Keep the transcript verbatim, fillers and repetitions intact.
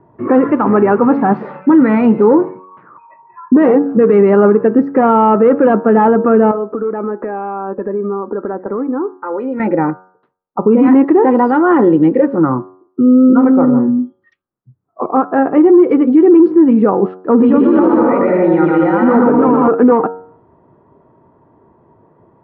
Què tal, Mariel, com estàs? Molt bé, i tu? Bé, bé, bé, bé. La veritat és que bé, preparada per al programa que, que tenim preparat avui, no? Avui dimecres. Avui dimecres? T'agradava el dimecres o no? Mm... No recordo. Uh, uh, era, era, jo era menys de dijous. El dijous... Sí, no, no, no, no, no.